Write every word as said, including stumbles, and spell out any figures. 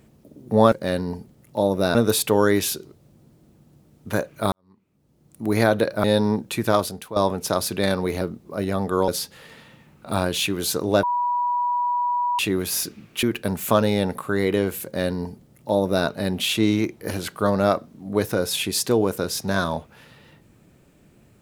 one and all of that. One of the stories that um, we had in two thousand twelve in South Sudan, we had a young girl. Uh, she was eleven. She was cute and funny and creative and all of that. And she has grown up with us. She's still with us now.